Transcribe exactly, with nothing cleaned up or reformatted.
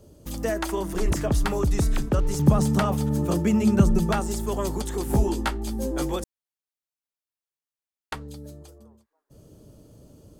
Tijd voor vriendschapsmodus, dat is pas straf. Verbinding, dat is de basis voor een goed gevoel. Een